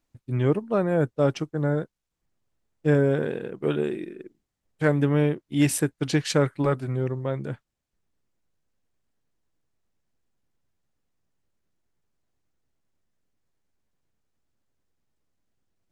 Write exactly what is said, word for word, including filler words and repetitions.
Dinliyorum da hani evet daha çok hani e, böyle kendimi iyi hissettirecek şarkılar dinliyorum ben de.